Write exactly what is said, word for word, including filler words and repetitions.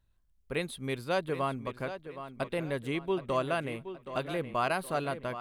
Prince Mirza ਜਵਾਨ Bakht ਅਤੇ ਨਜੀਬ ਉਲ ਦੌਲਾ ਨੇ ਅਗਲੇ ਬਾਰਾਂ ਸਾਲਾਂ ਤੱਕ